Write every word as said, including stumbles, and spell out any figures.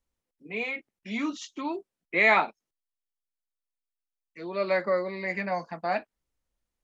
need used to dare এগুলো লেখো, এগুলো লিখে নাও খাতায়।